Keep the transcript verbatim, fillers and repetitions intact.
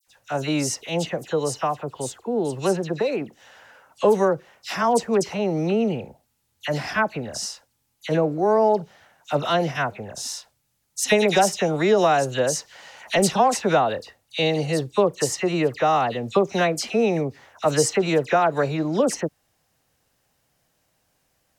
of these ancient philosophical schools was a debate over how to attain meaning and happiness in a world of unhappiness. Saint Augustine realized this and talks about it in his book, The City of God, in book nineteen of The City of God, where he looks at